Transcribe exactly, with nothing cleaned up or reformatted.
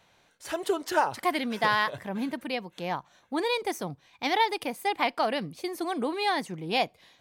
삼촌차 축하드립니다. 그럼 힌트풀이 해볼게요. 오늘 힌트송 에메랄드 캐슬 발걸음, 신승훈 로미오와 줄리엣,